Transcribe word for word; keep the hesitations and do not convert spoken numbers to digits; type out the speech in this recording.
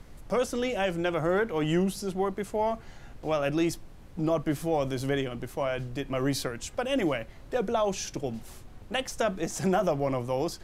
Personally, I've never heard or used this word before. Well, at least not before this video and before I did my research. But anyway, der Blaustrumpf. Next up is another one of those.